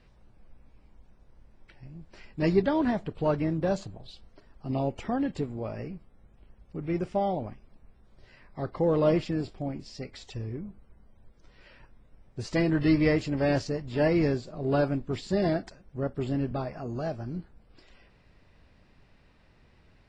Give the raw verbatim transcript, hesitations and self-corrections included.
Okay. Now you don't have to plug in decimals. An alternative way would be the following. Our correlation is zero point six two. The standard deviation of asset J is eleven percent, represented by eleven.